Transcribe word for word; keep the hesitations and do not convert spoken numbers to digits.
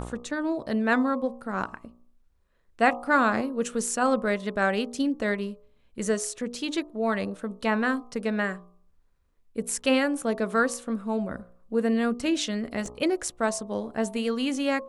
fraternal and memorable cry. That cry, which was celebrated about eighteen thirty, is a strategic warning from gamin to gamin. It scans like a verse from Homer, with a notation as inexpressible as the Elysiac